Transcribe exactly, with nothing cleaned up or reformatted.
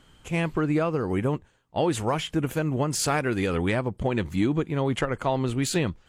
camp or the other. We don't always rush to defend one side or the other. We have a point of view, but, you know, we try to call them as we see them.